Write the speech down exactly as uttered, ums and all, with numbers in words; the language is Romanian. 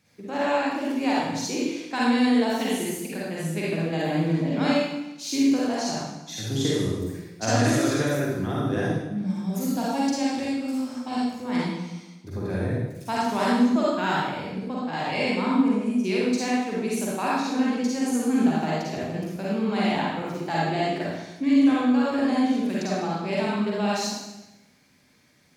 E paracărdială, știi? Camioanele la fel se strică pe spectrele la nimeni de noi și tot așa. Și atunci ce ai făcut? Ai avut afacerea de un an, de ani? Nu, am avut afacerea, cred că, patru ani. După care? Patru ani, după care, după care m-am gândit eu ce ar trebui să fac și m-am decis să vând afacerea, pentru că nu mai era profitabil, adică nu intram în gaură, dar nici nu făceam bani, că eram undeva așa.